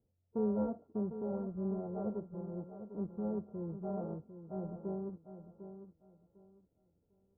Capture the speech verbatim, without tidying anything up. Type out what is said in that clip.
They lost themselves in their laboratories and tried to evolve as birds.